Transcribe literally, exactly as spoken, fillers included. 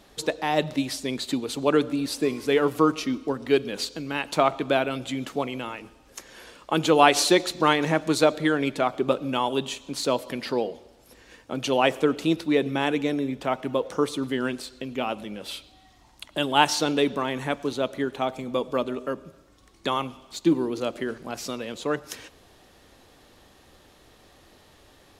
to add these things to us. What are these things? They are virtue or goodness, and Matt talked about it on June twenty-ninth. On July sixth, Brian Hepp was up here and he talked about knowledge and self-control. On July thirteenth, we had Matt again and he talked about perseverance and godliness. And last Sunday, Brian Hepp was up here talking about brother, or Don Stuber was up here last Sunday, I'm sorry.